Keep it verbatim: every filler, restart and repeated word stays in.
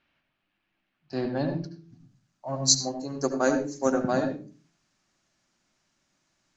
They went on smoking the pipe for a while.